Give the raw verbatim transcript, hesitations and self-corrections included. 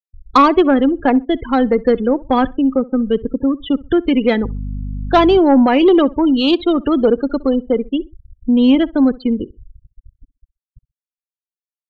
ఆదివారం concert hall దగ్గరలో parking కోసం వెతుకుతూ చుట్టూ తిరిగాను. కానీ ఓ మైలులోపు ఏ చోటు దొరకకపోయేసరికి నీరసం వచ్చింది.